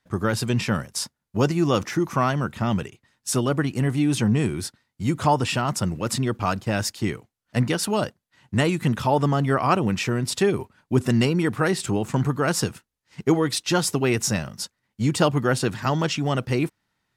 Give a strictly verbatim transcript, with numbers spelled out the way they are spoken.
Progressive Insurance. Whether you love true crime or comedy, celebrity interviews or news, you call the shots on what's in your podcast queue. And guess what? Now you can call them on your auto insurance too with the Name Your Price tool from Progressive. It works just the way it sounds. You tell Progressive how much you want to pay.